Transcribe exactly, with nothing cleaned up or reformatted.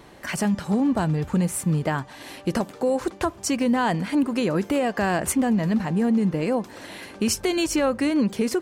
가장 더운 밤을 보냈습니다. 덥고 후텁지근한 한국의 열대야가 생각나는 밤이었는데요. 이 시드니 지역은 계속